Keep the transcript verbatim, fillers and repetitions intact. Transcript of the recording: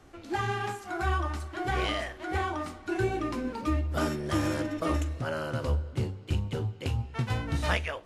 Banana boat, banana boat, do, do, do, do. Psycho.